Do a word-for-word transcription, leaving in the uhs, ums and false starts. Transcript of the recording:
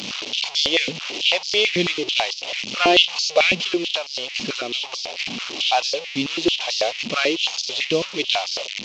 बियो खेबसे भेलिनिफ्राय फ्राय बा किल'मिटारनि गोजानाव दं आरो बिनि जौथाया फ्राय गुजिद' मिटार।